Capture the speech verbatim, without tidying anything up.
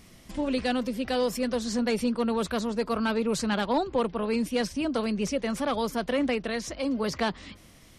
Pública notificado ciento sesenta y cinco nuevos casos de coronavirus en Aragón, por provincias ciento veintisiete en Zaragoza, treinta y tres en Huesca.